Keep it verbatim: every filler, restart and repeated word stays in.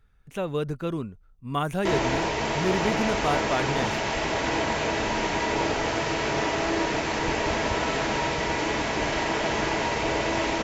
चा वध करून माझा यज्ञ निर्विघ्न पार पाडण्यास